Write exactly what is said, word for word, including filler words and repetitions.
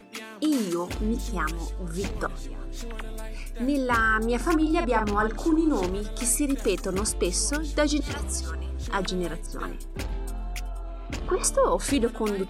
Io mi chiamo Vittoria. Nella mia famiglia abbiamo alcuni nomi che si ripetono spesso da generazione a generazione. Questo filo conduttore